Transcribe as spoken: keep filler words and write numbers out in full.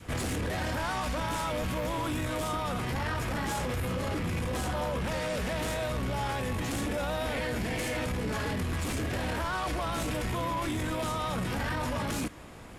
How powerful you are. How powerful you are. Oh, hail, hail, Lion of Judah. Hail, hail, Lion of Judah. How wonderful you are. How wonderful.